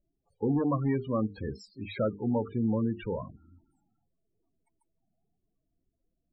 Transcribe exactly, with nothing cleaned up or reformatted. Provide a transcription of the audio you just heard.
Und wir machen jetzt mal einen Test. Ich schalte um auf den Monitor.